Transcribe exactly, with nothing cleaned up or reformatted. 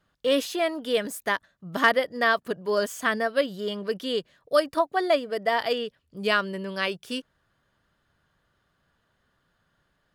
Asian ꯒꯦꯝꯁꯇ ꯚꯥꯔꯠꯅ football ꯁꯥꯟꯅꯕ ꯌꯦꯡꯕꯒꯤ ꯑꯣꯏꯊꯣꯛꯄ ꯂꯩꯕꯗ ꯑꯩ ꯌꯥꯝꯅ ꯅꯨꯡꯉꯥꯏꯈꯤ꯫